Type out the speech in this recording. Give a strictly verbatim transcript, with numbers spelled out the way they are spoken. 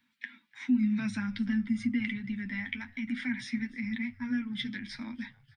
Fu invasato dal desiderio di vederla e di farsi vedere alla luce del sole.